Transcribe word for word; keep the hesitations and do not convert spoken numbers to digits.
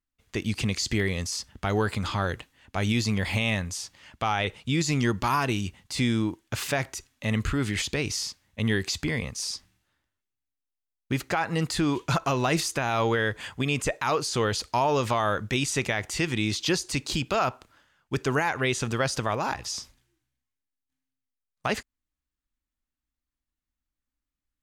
that you can experience by working hard, by using your hands, by using your body to affect and improve your space and your experience. We've gotten into a lifestyle where we need to outsource all of our basic activities just to keep up with the rat race of the rest of our lives. Life